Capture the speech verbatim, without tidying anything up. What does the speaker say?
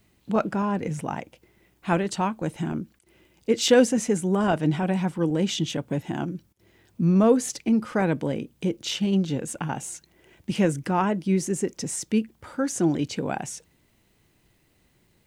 what God is like, how to talk with him. It shows us his love and how to have relationship with him. Most incredibly, it changes us because God uses it to speak personally to us.